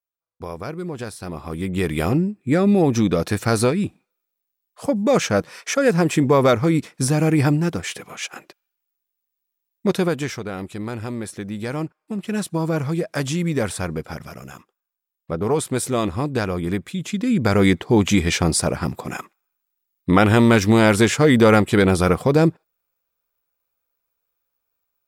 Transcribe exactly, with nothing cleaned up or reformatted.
باور به مجسمه های گریان یا موجودات فضایی؟ خب باشد، شاید همچین باورهایی ضرری هم نداشته باشند. متوجه شدم که من هم مثل دیگران ممکن است باورهای عجیبی در سر بپرورانم و درست مثل آنها دلایل پیچیده‌ای برای توجیهشان سرهم کنم. من هم مجموعه ارزش‌هایی دارم که به نظر خودم